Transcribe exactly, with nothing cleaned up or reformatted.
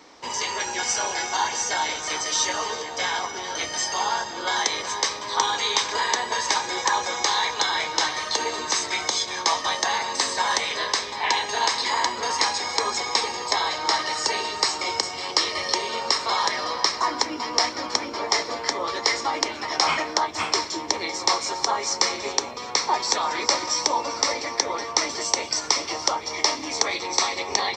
With your soul in my sights, it's a showdown in the spotlight. Honey glamour's got me out of my mind, like a kill switch on my backside. And the camera's got you frozen in time, like a save state in a game file. I'm dreaming like a dreamer ever could. There's my name, and like fifteen minutes won't suffice, baby. I'm sorry, but it's for the greater good. Raise the stakes, make it fun, and these ratings might ignite.